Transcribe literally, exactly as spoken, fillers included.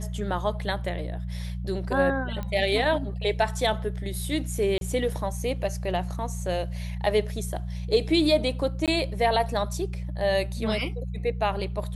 du Maroc, l'intérieur. Donc euh, Ah, l'intérieur, donc les parties un peu plus sud, c'est c'est le français parce que la France euh, avait pris ça. Et puis il y a des côtés vers l'Atlantique euh, qui ont été ouais. occupés par les Portugais.